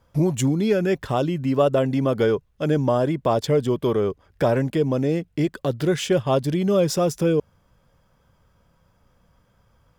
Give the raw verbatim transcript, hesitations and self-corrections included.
હું જૂની અને ખાલી દીવાદાંડીમાં ગયો અને મારી પાછળ જોતો રહ્યો કારણ કે મને એક અદૃશ્ય હાજરીનો અહેસાસ થયો.